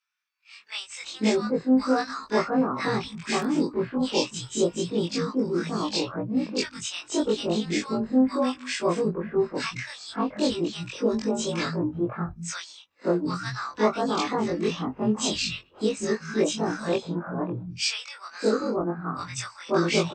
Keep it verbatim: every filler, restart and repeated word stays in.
每次听说我和老伴哪里不舒服，也是尽心尽力照顾和医治。这不前几天听说我胃不舒服，还特意天天给我炖鸡汤，所以我和老伴的遗产分配其实也算合情合理。谁对我们好，我们就回报谁。